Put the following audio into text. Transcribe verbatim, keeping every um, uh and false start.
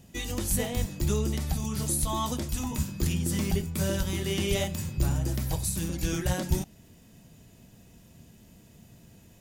Tu nous aimes, donner toujours sans retour, briser les peurs et les haines, par la force de l'amour.